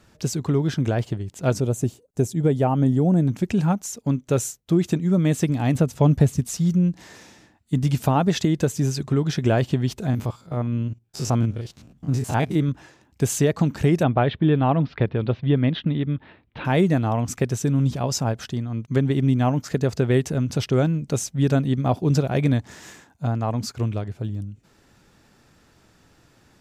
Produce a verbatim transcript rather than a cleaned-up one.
des ökologischen Gleichgewichts. Also, dass sich das über Jahrmillionen entwickelt hat und dass durch den übermäßigen Einsatz von Pestiziden die Gefahr besteht, dass dieses ökologische Gleichgewicht einfach ähm, zusammenbricht. Und sie zeigt eben das sehr konkret am Beispiel der Nahrungskette und dass wir Menschen eben Teil der Nahrungskette sind und nicht außerhalb stehen. Und wenn wir eben die Nahrungskette auf der Welt ähm, zerstören, dass wir dann eben auch unsere eigene äh, Nahrungsgrundlage verlieren.